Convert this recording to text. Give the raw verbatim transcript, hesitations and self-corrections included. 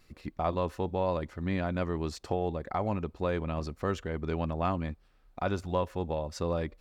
I love football. Like for me, I never was told, like I wanted to play when I was in first grade, but they wouldn't allow me. I just love football. So like